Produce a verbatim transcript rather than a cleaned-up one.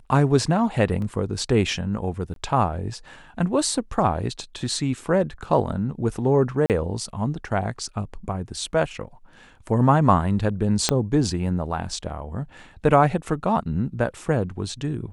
I was now heading for the station over the ties, and was surprised to see Fred Cullen with Lord Railes on the tracks up by the special, for my mind had been so busy in the last hour that I had forgotten that Fred was due.